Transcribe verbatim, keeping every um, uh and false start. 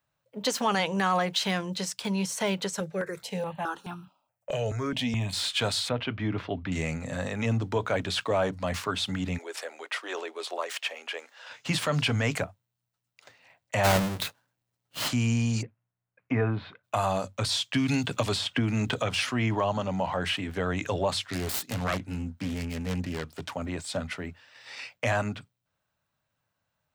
just want to acknowledge him. Just can you say just a word or two about him? Oh, Mooji is just such a beautiful being. And in the book, I describe my first meeting with him, which really was life-changing. He's from Jamaica. And he is uh, a student of a student of Sri Ramana Maharshi, a very illustrious, enlightened being in India of the twentieth century. And